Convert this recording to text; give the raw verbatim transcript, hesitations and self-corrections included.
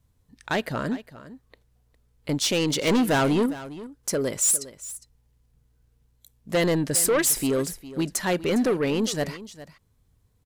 icon and change any value to list. Then in the source field, we'd type in the range that